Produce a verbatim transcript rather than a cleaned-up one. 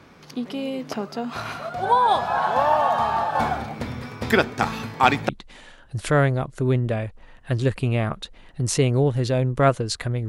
이게 저죠. 어머! 그렇다. 아리따. And throwing up the window and looking out and seeing all his own brothers coming